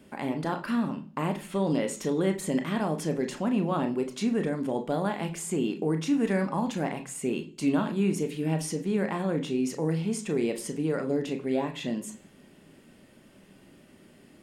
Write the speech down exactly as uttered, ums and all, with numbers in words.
and dot com. Add fullness to lips in adults over twenty-one with Juvederm Volbella X C or Juvederm Ultra X C. Do not use if you have severe allergies or a history of severe allergic reactions.